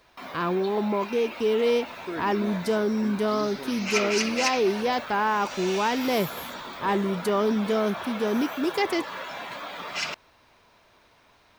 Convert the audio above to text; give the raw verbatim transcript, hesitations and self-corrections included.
Àwọn ọmọ kékeré àlùjọ̀njọ̀n kíjọ ìyá ìyáta kò wálẹ̀ àlùjọ̀njọ̀n kíjọ ní ní kété